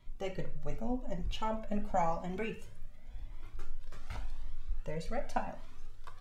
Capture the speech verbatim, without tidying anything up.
They could wiggle and chomp and crawl and breathe. There's Reptile.